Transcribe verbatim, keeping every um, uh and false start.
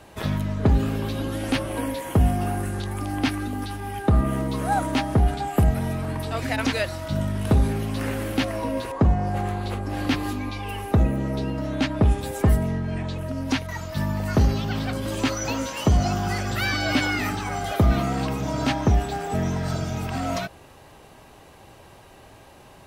Okay, I'm good.